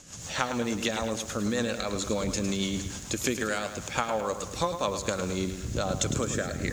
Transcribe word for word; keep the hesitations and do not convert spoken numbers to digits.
how many gallons per minute I was going to need to figure out the power of the pump I was going to need uh, to push out here.